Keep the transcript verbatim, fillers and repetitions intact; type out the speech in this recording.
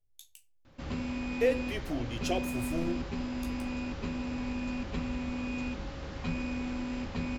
Eight people dey chop fufu.